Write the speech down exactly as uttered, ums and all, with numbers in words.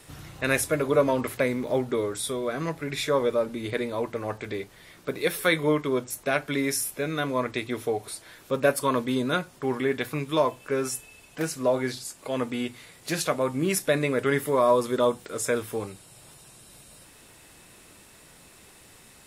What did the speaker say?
and I spend a good amount of time outdoors, so I'm not pretty sure whether I'll be heading out or not today. But if I go towards that place, then I'm gonna take you folks. But that's gonna be in a totally different vlog, because this vlog is gonna be just about me spending my twenty-four hours without a cell phone.